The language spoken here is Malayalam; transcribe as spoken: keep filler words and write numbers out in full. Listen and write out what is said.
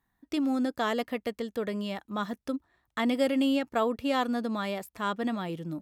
ത്തിമൂന്ന് കാലഘട്ടത്തിൽ തുടങ്ങിയ മഹത്തും അനുകരണീയ പ്രൗഢിയാർന്നതുമായ സ്ഥാപനമായിരുന്നു